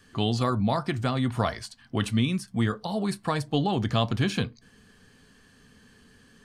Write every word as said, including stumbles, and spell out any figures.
Vehicles are market value priced, which means we are always priced below the competition.